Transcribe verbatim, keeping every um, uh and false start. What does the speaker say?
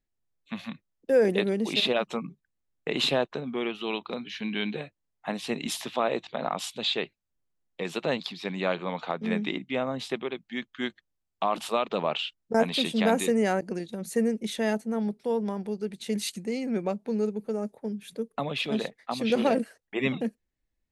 Hı hı. Öyle Evet, böyle bu iş şeyler. hayatın ya iş hayatlarının böyle zorluklarını düşündüğünde hani senin istifa etmen aslında şey e, zaten kimsenin yargılamak haddine Hı. değil. Bir yandan işte böyle büyük büyük artılar da var. Hani Berkay, şey şimdi ben kendi seni yargılayacağım. Senin iş hayatından mutlu olman burada bir çelişki değil mi? Bak, bunları bu kadar konuştuk. ama Ay, şöyle ama şimdi şöyle hala. benim